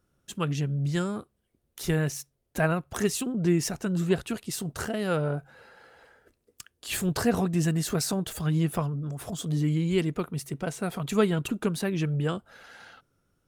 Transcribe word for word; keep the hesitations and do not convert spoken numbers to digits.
Moi que j'aime bien, qui a s tu as l'impression des certaines ouvertures qui sont très, heu, qui font très rock des années soixante. Enfin, yé enfin, en France, on disait yéyé à l'époque, mais c'était pas ça. Enfin, tu vois, il y a un truc comme ça que j'aime bien.